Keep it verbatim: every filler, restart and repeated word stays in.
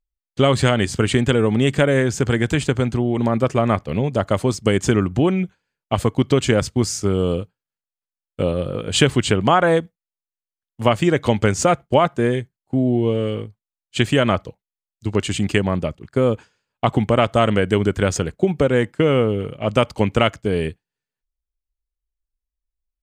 Klaus Iohannis, președintele României, care se pregătește pentru un mandat la NATO, nu? Dacă a fost băiețelul bun, a făcut tot ce i-a spus uh, uh, șeful cel mare, va fi recompensat, poate, cu uh, șefia NATO, după ce își încheie mandatul. Că a cumpărat arme de unde trebuia să le cumpere, că a dat contracte